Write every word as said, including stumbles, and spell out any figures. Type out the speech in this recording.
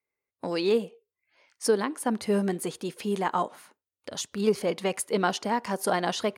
Oh je! So langsam türmen sich die Pfähle auf. Das Spielfeld wächst immer stärker zu einer schrecklichen